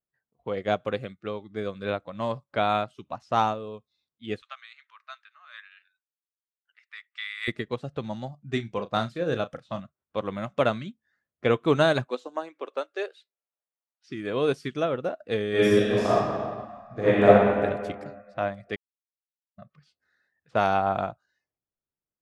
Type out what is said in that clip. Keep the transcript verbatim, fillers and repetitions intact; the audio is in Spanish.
Juega, por ejemplo, de dónde la conozca, su pasado, y eso también es importante, ¿no? El, este, qué, qué cosas tomamos de importancia de la persona. Por lo menos para mí, creo que una de las cosas más importantes, si debo decir la verdad, es el pasado de la, de la chica. O sea, en este caso, pues, o sea,